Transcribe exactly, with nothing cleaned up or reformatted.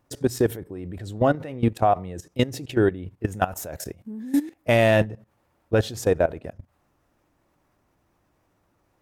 specifically, because one thing you taught me is insecurity is not sexy. Mm-hmm. And let's just say that again.